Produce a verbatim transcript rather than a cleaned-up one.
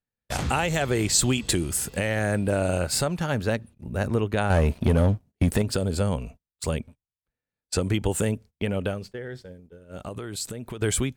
I have a sweet tooth, and uh, sometimes that, that little guy, you know, he thinks on his own. It's like some people think, you know, downstairs, and uh, others think with their sweet